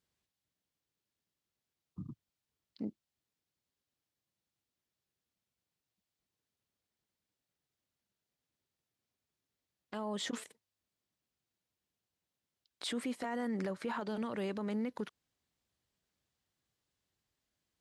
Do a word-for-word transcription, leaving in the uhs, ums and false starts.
إمم. آه، شوف شوفي فعلًا لو في حضانة قريّبة منِّك وت